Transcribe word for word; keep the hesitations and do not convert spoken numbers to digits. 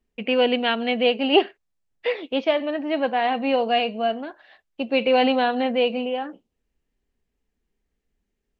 PT वाली ma'am ने देख लिया। ये शायद मैंने तुझे बताया भी होगा एक बार ना, कि पीटी वाली मैम ने देख लिया।